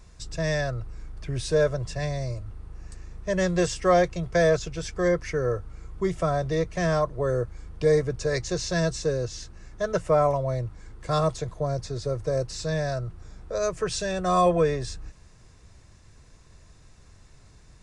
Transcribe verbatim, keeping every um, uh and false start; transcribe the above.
ten through seventeen. And in this striking passage of Scripture, we find the account where David takes a census and the following consequences of that sin. Uh, for sin always